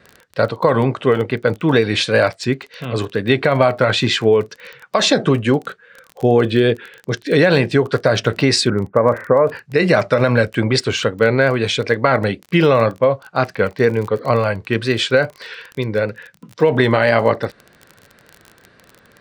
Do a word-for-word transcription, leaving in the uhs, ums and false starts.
Tehát a karunk tulajdonképpen túlélésre játszik, azóta egy dékánváltás is volt. Azt sem tudjuk, hogy most a jelenléti oktatásra készülünk tavasszal, de egyáltalán nem lehetünk biztosak benne, hogy esetleg bármelyik pillanatban át kell térnünk az online képzésre, minden problémájával, tehát